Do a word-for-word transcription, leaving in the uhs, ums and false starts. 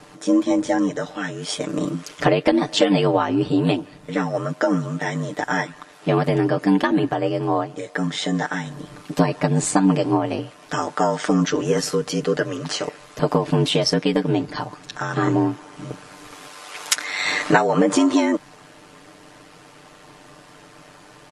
今天将你的話語顯明，求你今日將你嘅話語顯明，讓我們更明白你的愛，讓我哋能夠更加明白你嘅愛，也更深的愛你，都係更深嘅愛你。禱告奉主耶穌基督的名求，禱告奉主耶穌基督嘅名求，阿門。那我們今天